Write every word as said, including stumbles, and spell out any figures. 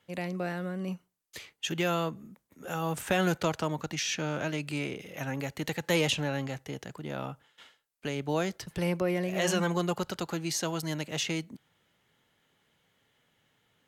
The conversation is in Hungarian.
irányba elmenni. És ugye a, a felnőtt tartalmakat is eléggé elengedtétek, hát teljesen elengedtétek, ugye a Playboyt. A Playboy elég. Ezzel nem gondolkodtatok, hogy visszahozni ennek esélyt?